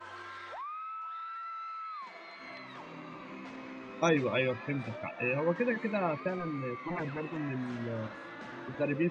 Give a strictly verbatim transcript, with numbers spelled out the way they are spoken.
ايوه ايوه فهمتك. هو كده كده فعلا كولر برضه من المدربين